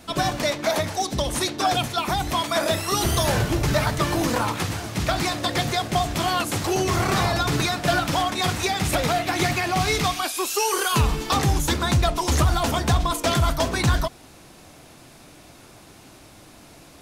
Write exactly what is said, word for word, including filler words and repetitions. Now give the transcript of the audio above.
A ver, te ejecuto. Si tú eres la jefa, me recluto. Deja que ocurra. Caliente que el tiempo transcurra. El ambiente la pone ardiente. Se pega y en el oído me susurra. Aún si me engatusa la falda más cara combina con...